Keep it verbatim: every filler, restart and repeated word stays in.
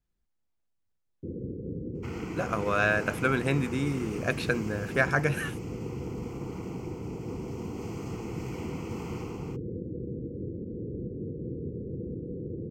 لا، هو الافلام الهندي دي اكشن فيها حاجه؟